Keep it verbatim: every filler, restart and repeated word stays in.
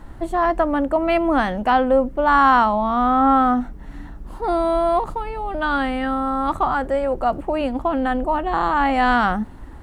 ไม่ใช่แต่มันก็ไม่เหมือนกันหรือเปล่าอ่ะเขาอยู่ไหนอ่ะเขาอาจจะอยู่กับผู้หญิงคนนั้นก็ได้อ่ะ